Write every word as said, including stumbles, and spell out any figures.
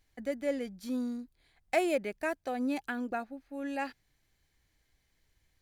Dede le dzɛ̃ eye ɖeka tɔ nye aŋgba ƒuƒu la.